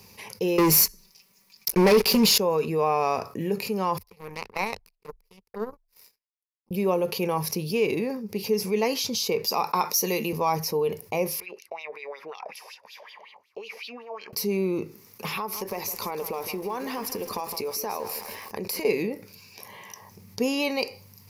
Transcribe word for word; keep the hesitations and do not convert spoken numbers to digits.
is making sure you are looking after your network, your people. You are looking after you, because relationships are absolutely vital in every area of life. If you want to have the best kind of life, you, one, have to look after yourself, and two, being